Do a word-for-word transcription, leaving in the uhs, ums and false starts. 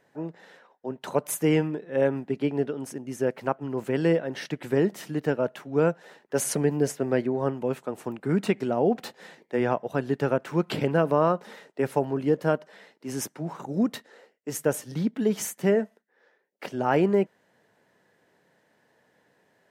Und trotzdem ähm, begegnet uns in dieser knappen Novelle ein Stück Weltliteratur, das zumindest, wenn man Johann Wolfgang von Goethe glaubt, der ja auch ein Literaturkenner war, der formuliert hat, dieses Buch Ruth ist das lieblichste, kleine